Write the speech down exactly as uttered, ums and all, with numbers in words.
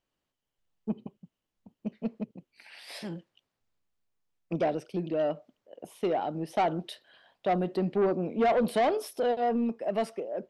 Ja, das klingt ja sehr amüsant da mit den Burgen. Ja, und sonst, ähm, was g